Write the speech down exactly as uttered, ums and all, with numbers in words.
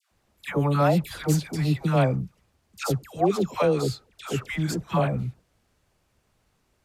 Die Hoheit grinst in sich hinein. Das Brot ist eures, das Spiel ist mein.